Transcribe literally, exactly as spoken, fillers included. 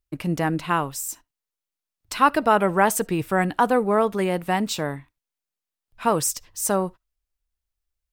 a condemned house. Talk about a recipe for an otherworldly adventure. Host, so